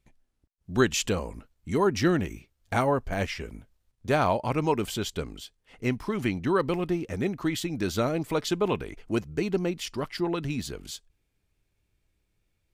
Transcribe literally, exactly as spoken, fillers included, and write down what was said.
Bridgestone, your journey, our passion. Dow Automotive Systems, improving durability and increasing design flexibility with Betamate structural adhesives.